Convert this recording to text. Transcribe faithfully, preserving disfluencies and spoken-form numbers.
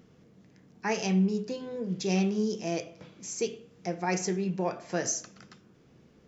I am meeting Jannie at Sikh Advisory Board first